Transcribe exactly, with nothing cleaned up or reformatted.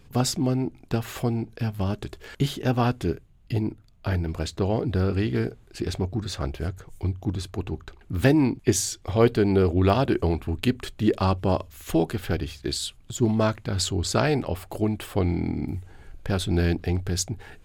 was man davon erwartet. Ich erwarte in einem Restaurant in der Regel erstmal gutes Handwerk und gutes Produkt. Wenn es heute eine Roulade irgendwo gibt, die aber vorgefertigt ist, so mag das so sein aufgrund von personellen Engpässen,